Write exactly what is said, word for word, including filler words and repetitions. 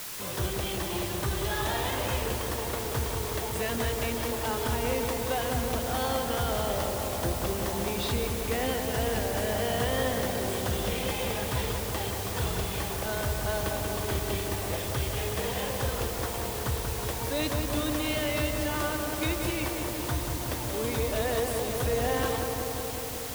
زمن الأحبة أرى وكل شيء في الدنيا يتعب كتير ويقاسي فيها